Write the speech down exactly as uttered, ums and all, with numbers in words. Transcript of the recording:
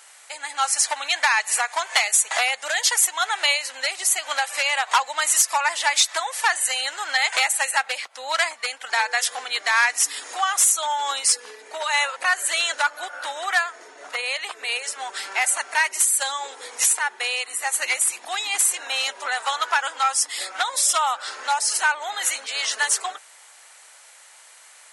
Nas nossas comunidades acontece. É, durante a semana mesmo, desde segunda-feira, algumas escolas já estão fazendo, né, essas aberturas dentro da, das comunidades, com ações, com, é, trazendo a cultura deles mesmo, essa tradição de saberes, essa, esse conhecimento, levando para os nossos, não só nossos alunos indígenas, como